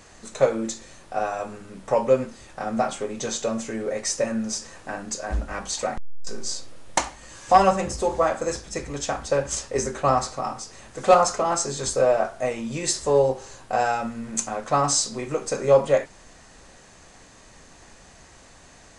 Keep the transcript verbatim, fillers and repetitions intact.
code um, problem. Um, that's really just done through extends and, and abstractors. Final thing to talk about for this particular chapter is the class class. The class class is just a, a useful um, uh, class. We've looked at the object